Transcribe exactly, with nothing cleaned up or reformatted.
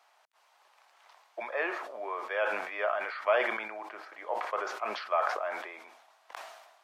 Um elf Uhr werden wir eine Schweigeminute für die Opfer des Anschlags einlegen.